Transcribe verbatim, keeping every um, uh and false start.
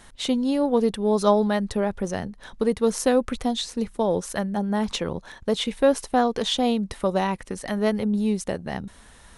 She knew what it was all meant to represent, but it was so pretentiously false and unnatural that she first felt ashamed for the actors and then amused at them.